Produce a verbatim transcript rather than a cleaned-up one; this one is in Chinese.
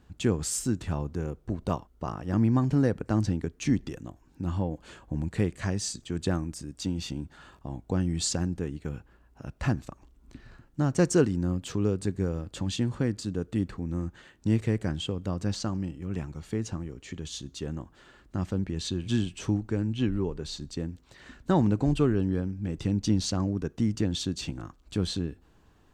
就有四条的步道，把阳明 Mountain Lab 当成一个据点哦，然后我们可以开始就这样子进行哦关于山的一个呃探访。那在这里呢，除了这个重新绘制的地图呢，你也可以感受到在上面有两个非常有趣的时间哦。那分别是日出跟日落的时间。那我们的工作人员每天进山屋的第一件事情啊，就是